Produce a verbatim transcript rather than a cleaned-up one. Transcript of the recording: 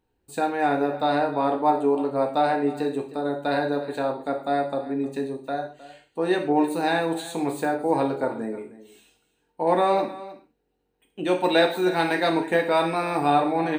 समस्या में आ जाता है, बार बार जोर लगाता है, नीचे झुकता रहता है, जब पेशाब करता है तब भी नीचे झुकता है, तो ये बोन्स हैं उस समस्या को हल कर देंगे। और जो प्रोलैप्स दिखाने का मुख्य कारण हार्मोन